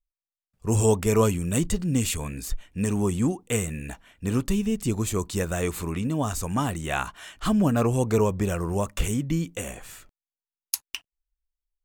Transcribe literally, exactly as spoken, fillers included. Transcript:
Ruhonge rwa United Nations nĩruo U N nĩruteithĩtie gũcokia thayũ bũrũri-inĩ wa Somalia hamwe na ruhonge rwa mbirarũ rwa K D F.